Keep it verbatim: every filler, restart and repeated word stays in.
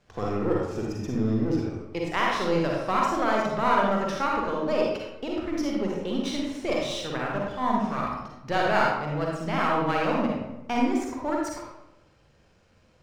planet Earth fifty-two million years ago. It's actually the fossilized bottom of a tropical lake, imprinted with ancient fish around a palm frond, dug up in what's now Wyoming. And this quartz